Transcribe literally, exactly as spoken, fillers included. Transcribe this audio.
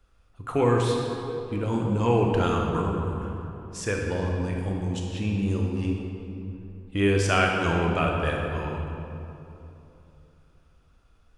"Of course, you don't know Tom Bird," said Longley almost genially. "Yes, I know about that, Lord."